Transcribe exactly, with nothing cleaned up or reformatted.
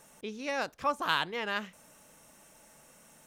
ไอ้เหี้ยข้าวสารเนี่ยนะ